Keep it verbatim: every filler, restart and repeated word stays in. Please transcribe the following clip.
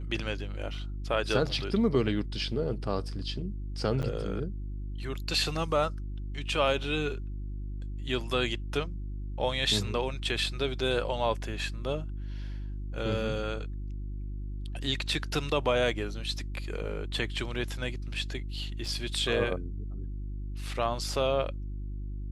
Bilmediğim bir yer. Sadece Sen çıktın mı böyle yurt dışına yani tatil için? Sen ee, gittin mi? Yurt dışına ben üç ayrı yılda gittim. on yaşında, Hı-hı. on üç yaşında, bir de on altı yaşında. Ee, ilk çıktığımda bayağı gezmiştik. Ee, Çek Cumhuriyeti'ne gitmiştik. İsviçre, Aa. Fransa,